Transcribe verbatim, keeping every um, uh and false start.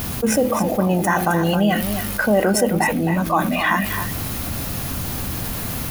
รู้สึกของคุณนินจาตอนนี้เนี่ยเคยรู้สึกแบบนี้มาก่อนไหมคะ